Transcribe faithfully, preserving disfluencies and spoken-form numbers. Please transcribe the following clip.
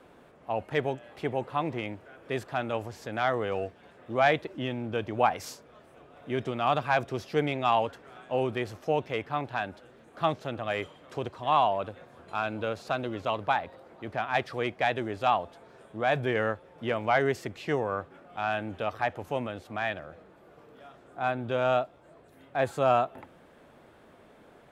or people, people counting this kind of scenario right in the device. You do not have to streaming out all this four K content constantly to the cloud and uh, send the result back. You can actually get the result right there in a very secure and uh, high performance manner. And uh, as a